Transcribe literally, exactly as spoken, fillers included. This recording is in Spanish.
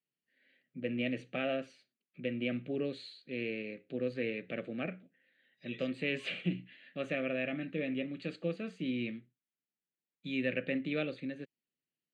vendían espadas, vendían puros, eh, puros de, para fumar. Entonces, o sea, verdaderamente vendían muchas cosas y, y de repente iba a los fines de